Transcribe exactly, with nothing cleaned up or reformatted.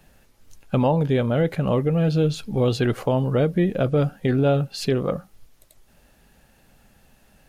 Among the American organizers was Reform Rabbi Abba Hillel Silver.